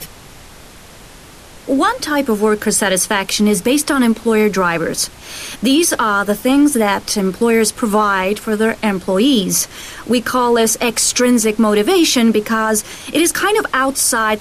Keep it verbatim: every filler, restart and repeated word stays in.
One type of worker satisfaction is based on employer drivers. These are the things that employers provide for their employees. We call this extrinsic motivation because it is kind of outside